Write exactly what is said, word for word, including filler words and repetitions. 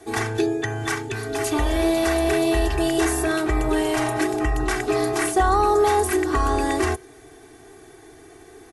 Take me somewhere so mispolite.